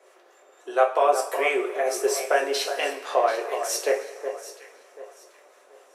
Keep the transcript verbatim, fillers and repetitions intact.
La Paz grew as the Spanish Empire extended.